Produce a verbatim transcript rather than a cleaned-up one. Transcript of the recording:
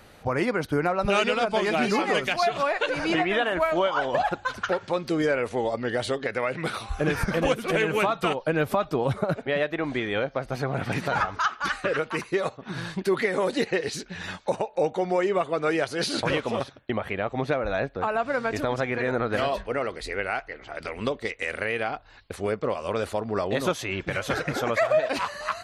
Por ello, pero estuvieron hablando no, de ello no durante diez minutos. Fuego, ¿eh? Mi vida, mi vida en el fuego. fuego. Pon, pon tu vida en el fuego, hazme caso, que te va a ir mejor. En el, en el, en el fatuo, en el fatuo. Mira, ya tiene un vídeo, ¿eh? Para esta semana para Instagram. Pero, tío, ¿tú qué oyes? ¿O, o cómo ibas cuando oías eso? Oye, ¿cómo, imagina cómo sea verdad esto. ¿eh? Hola, pero me ha estamos aquí riéndonos de No, noche. Bueno, lo que sí es verdad, que lo sabe todo el mundo, que Herrera fue probador de Fórmula uno. Eso sí, pero eso, eso lo sabe...